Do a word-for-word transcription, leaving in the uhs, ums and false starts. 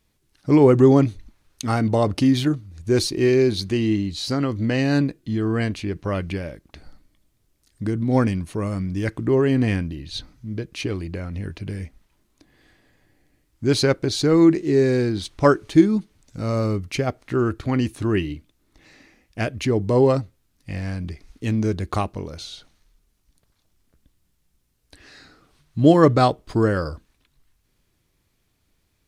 Hello everyone, I'm Bob Keyser. This is the Son of Man Urantia Project. Good morning from the Ecuadorian Andes. A bit chilly down here today. This episode is part two of chapter twenty-three, at Gilboa and in the Decapolis. More about prayer.